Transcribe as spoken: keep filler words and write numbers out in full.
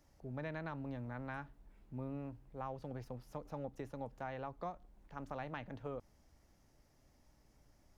กูไม่ได้แนะนำมึงอย่างนั้นนะมึงเราสงบสงบจิตสงบใจแล้วก็ทำสไลด์ใหม่กันเถอะ